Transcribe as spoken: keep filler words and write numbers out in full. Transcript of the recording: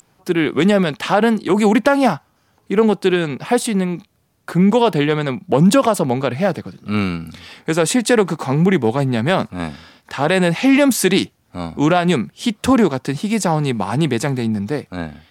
것들을 왜냐하면 다른 여기 우리 땅이야 이런 것들은 할 수 있는 근거가 되려면 먼저 가서 뭔가를 해야 되거든요. 음. 그래서 실제로 그 광물이 뭐가 있냐면 네. 달에는 헬륨 쓰리, 어. 우라늄, 히토류 같은 희귀 자원이 많이 매장돼 있는데 네.